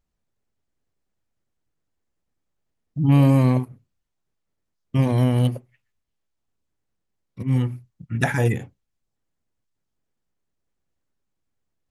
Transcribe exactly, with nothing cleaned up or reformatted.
مم. مم. مم. ده حقيقة.